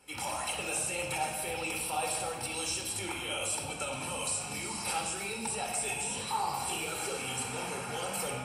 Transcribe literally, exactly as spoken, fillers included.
Park in the Sandpack family of five-star dealership studios with the most new country in Texas. P F W's number one for